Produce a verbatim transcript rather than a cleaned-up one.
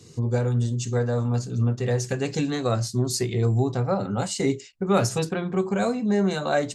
o lugar onde a gente guardava ma- os materiais, cadê aquele negócio? Não sei. Aí eu voltava, ah, não achei. Eu falei, ah, se fosse pra me procurar, eu ia mesmo, ia lá e,